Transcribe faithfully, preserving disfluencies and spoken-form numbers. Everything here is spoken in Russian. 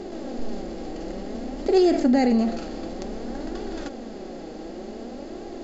Привет, сударыня.